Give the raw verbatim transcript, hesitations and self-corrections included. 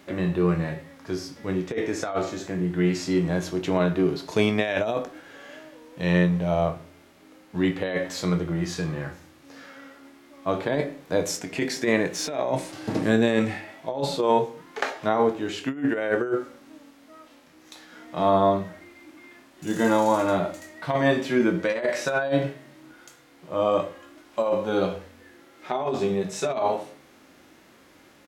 I'm in doing that. Because when you take this out, it's just going to be greasy, and that's what you want to do, is clean that up and uh, repack some of the grease in there. Okay, that's the kickstand itself. And then also, now with your screwdriver, um, you're going to want to come in through the back side uh, of the housing itself